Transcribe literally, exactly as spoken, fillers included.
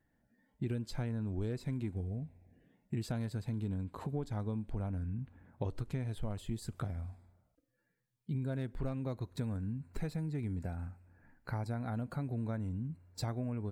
이런 차이는 왜 생기고 일상에서 생기는 크고 작은 불안은 어떻게 해소할 수 있을까요? 인간의 불안과 걱정은 태생적입니다. 가장 아늑한 공간인 자궁을